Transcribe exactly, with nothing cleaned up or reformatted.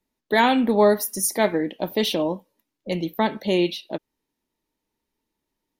Brown Dwarfs Discovered official in the front page of